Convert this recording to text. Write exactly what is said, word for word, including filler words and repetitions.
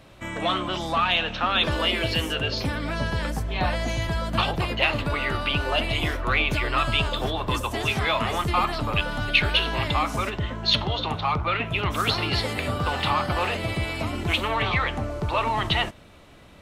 one little lie at a time layers into this yes. cult of death where you're being led to your grave. You're not being told about the Holy Grail. No one talks about it. The churches won't talk about it. The schools don't talk about it. Universities don't talk about it. There's nowhere to hear it. Blood over intent.